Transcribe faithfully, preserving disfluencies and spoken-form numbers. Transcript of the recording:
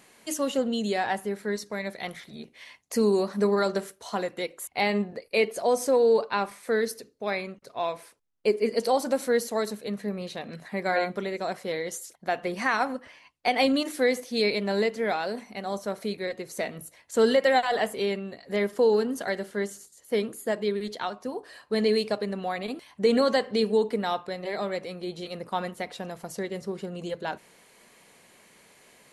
social media as their first point of entry to the world of politics. And it's also a first point of It, it's also the first source of information regarding political affairs that they have. And I mean first here in a literal and also a figurative sense. So literal as in their phones are the first things that they reach out to when they wake up in the morning. They know that they've woken up when they're already engaging in the comment section of a certain social media platform.